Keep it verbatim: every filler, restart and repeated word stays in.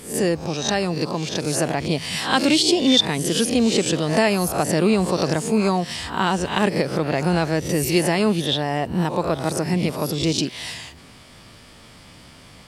pożyczają, gdy komuś czegoś zabraknie. A turyści i mieszkańcy wszystkiemu się przyglądają, spacerują, fotografują, a Arkę Chrobrego nawet zwiedzają. Widzę, że na pokład bardzo chętnie wchodzą dzieci.